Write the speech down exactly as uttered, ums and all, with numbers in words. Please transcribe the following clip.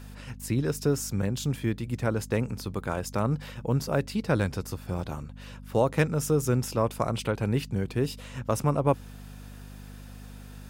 Ziel ist es, Menschen für digitales Denken zu begeistern und I T-Talente zu fördern. Vorkenntnisse sind laut Veranstalter nicht nötig, was man aber